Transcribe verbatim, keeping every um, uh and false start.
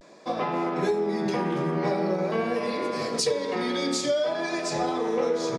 Let me give you my life. Take me to church, I worship.